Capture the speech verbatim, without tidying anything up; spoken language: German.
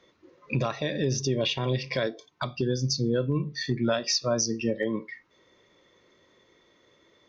Daher ist die Wahrscheinlichkeit, abgewiesen zu werden, vergleichsweise gering.